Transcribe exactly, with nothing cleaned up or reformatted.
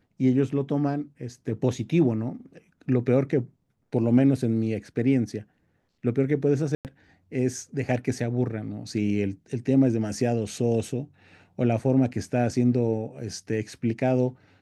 y ellos lo toman este, positivo, ¿no? Lo peor que, por lo menos en mi experiencia, lo peor que puedes hacer es dejar que se aburran, ¿no? Si el, el tema es demasiado soso o la forma que está siendo este, explicado